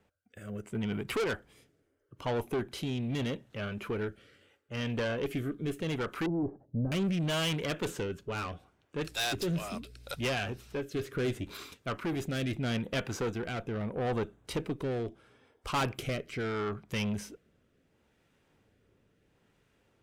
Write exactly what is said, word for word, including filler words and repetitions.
uh, what's the name of it? Twitter. Apollo thirteen Minute on Twitter. And uh, if you've missed any of our previous ninety-nine episodes, wow. That, that's wild. Yeah, it's, that's just crazy. Our previous ninety-nine episodes are out there on all the typical podcatcher things.